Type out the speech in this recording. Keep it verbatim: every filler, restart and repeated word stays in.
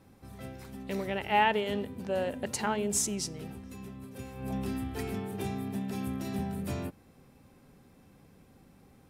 And we're going to add in the Italian seasoning.